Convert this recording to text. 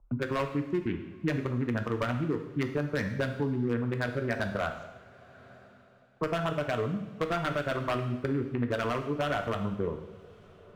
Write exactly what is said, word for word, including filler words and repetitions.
The Cloud City, yang dipenuhi dengan perubahan hidup, Ye Chen Feng dan Fu Yue mendengar teriakan keras. Kota harta karun, kota harta karun paling misterius di negara Laut Utara telah muncul.